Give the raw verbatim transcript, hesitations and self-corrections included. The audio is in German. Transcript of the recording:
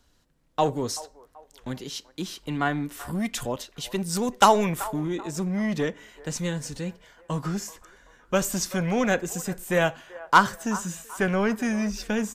August. Und ich, ich in meinem Frühtrott, ich bin so down früh, so müde, dass ich mir dann so denke, August, was ist das für ein Monat? Ist es jetzt der achte, ist es der neunte? Ich weiß